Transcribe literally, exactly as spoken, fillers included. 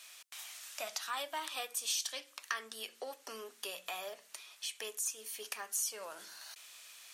Der Treiber hält sich strikt an die OpenGL-Spezifikation.